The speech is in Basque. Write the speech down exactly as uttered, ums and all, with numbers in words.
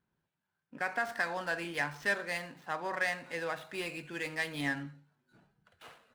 Gatazka egon dadila zergen, zaborren edo azpiegituren gainean.